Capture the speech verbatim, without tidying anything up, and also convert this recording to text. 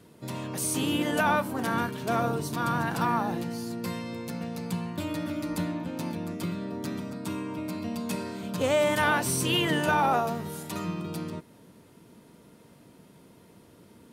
I see love when I close my eyes. Yeah, and I see love.